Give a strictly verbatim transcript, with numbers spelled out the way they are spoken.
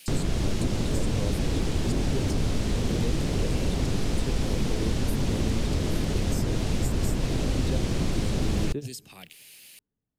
This pod.